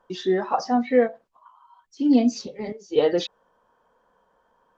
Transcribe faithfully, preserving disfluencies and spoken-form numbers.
其实好像是今年情人节的时